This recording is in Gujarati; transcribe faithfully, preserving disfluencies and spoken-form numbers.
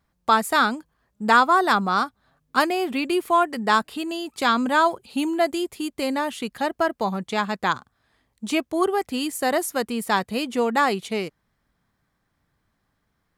પાસાંગ, દાવા લામા અને રિડીફોર્ડ દાખીની ચામરાવ હિમનદીથી તેના શિખર પર પહોંચ્યા હતા, જે પૂર્વથી સરસ્વતી સાથે જોડાય છે.